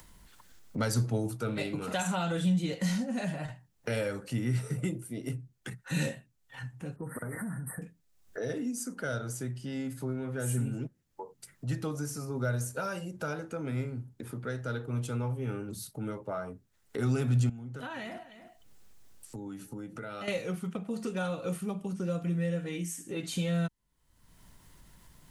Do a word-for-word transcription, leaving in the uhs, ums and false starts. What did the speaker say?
Mas o povo também, É, o que tá mas. raro hoje em dia. É, o que, enfim. Tá acompanhado. É isso, cara. Eu sei que foi uma viagem Sim. muito. De todos esses lugares. Ah, e Itália também. Eu fui pra Itália quando eu tinha nove anos, com meu pai. Eu lembro de muita Ah, coisa. é? Fui, fui pra. É, eu fui pra Portugal. Eu fui pra Portugal a primeira vez. Eu tinha